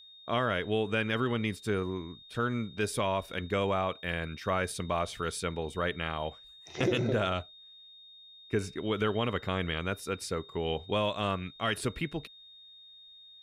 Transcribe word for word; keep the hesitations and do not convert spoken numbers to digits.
All right. Well, then everyone needs to turn this off and go out and try some Bosphorus symbols right now. And uh, because they're one of a kind, man. That's that's so cool. Well, um, all right. So people